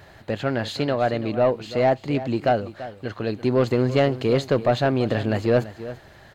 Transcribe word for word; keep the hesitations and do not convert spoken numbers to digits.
personas sin hogar en Bilbao se ha triplicado. Los colectivos denuncian que esto pasa mientras en la ciudad